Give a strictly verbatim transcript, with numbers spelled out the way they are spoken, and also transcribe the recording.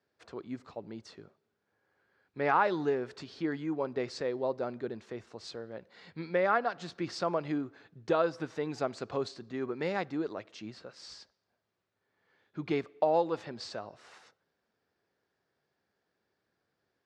to what you've called me to. May I live to hear you one day say, well done, good and faithful servant. May I not just be someone who does the things I'm supposed to do, but may I do it like Jesus, who gave all of himself